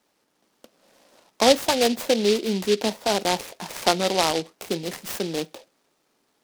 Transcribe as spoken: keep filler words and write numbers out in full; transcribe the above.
Oes angen tynnu unrhyw beth arall allan o'r wal cyn i chi symud.